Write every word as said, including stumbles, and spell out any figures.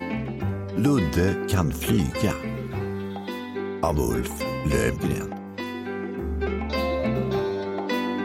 Ludde kan flyga av Ulf Löfgren.